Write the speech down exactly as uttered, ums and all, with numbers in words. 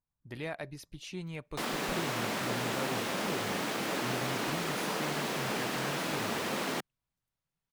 Для обеспечения поступления на низовой уровень мы внедрили систему интерконнектирования.